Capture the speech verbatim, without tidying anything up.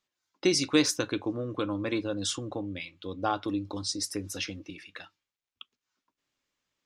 Tesi questa che comunque non merita nessun commento dato l'inconsistenza scientifica.